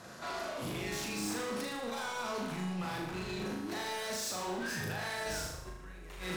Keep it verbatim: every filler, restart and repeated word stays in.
Yeah, she's something wild, you might need a last song, last.